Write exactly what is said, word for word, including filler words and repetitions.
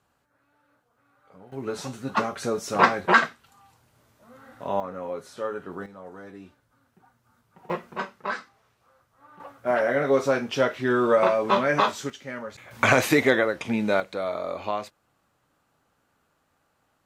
Oh, listen to the ducks outside. Oh no, it started to rain already. Alright, I'm going to go outside and check here. Uh, we might have to switch cameras. I think I got to clean that uh, hospital.